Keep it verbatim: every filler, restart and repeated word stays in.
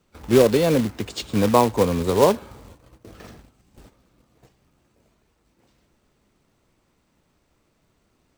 Bu yoqda yana bitta kichkina balkonimiz bor.